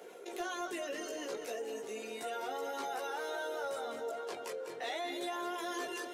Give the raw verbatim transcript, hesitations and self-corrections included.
काबिल कर दिया।